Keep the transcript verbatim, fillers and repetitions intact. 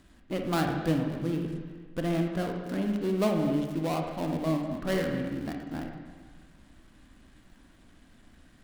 It might have been a relief, but Anne felt strangely lonely as she walked home alone from prayer meeting that night.